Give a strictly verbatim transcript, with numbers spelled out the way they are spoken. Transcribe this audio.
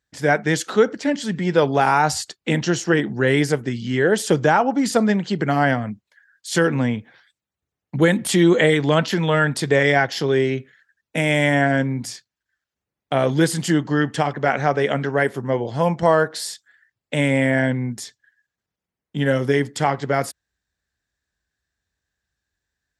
that this could potentially be the last interest rate raise of the year. So that will be something to keep an eye on. Certainly. Went to a lunch and learn today, actually, and uh, listened to a group talk about how they underwrite for mobile home parks. And, you know, they've talked about